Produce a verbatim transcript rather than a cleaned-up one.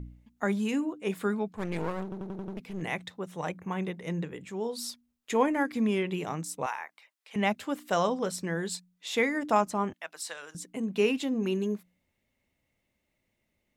Are you a frugalpreneur looking to connect with like-minded individuals? Join our community on Slack. Connect with fellow listeners, share your thoughts on episodes, engage in meaningful